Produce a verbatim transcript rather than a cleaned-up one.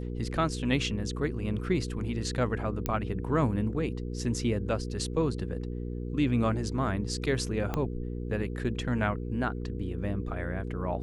His consternation has greatly increased when he discovered how the body had grown in weight since he had thus disposed of it, leaving on his mind scarcely a hope that it could turn out not to be a vampire after all.